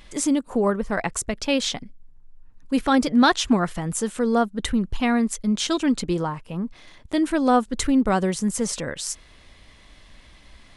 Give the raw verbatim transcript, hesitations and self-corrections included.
is in accord with our expectation. We find it much more offensive for love between parents and children to be lacking than for love between brothers and sisters.